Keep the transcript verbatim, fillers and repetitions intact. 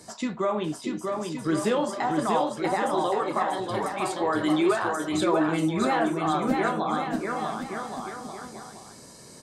Two growing, two growing. Brazil's ethanol, it has a lower carbon intensity score than U S. So when you have, when you have airline, airline, airline.